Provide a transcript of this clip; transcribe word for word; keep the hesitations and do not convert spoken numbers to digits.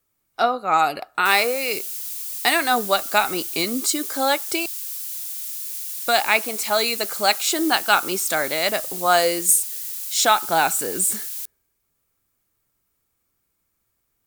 Oh God, I I don't know what got me into collecting, but I can tell you the collection that got me started was shot glasses.